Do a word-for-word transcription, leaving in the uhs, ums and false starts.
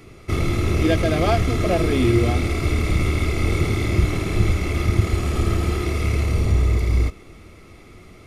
Y la calabaza para arriba.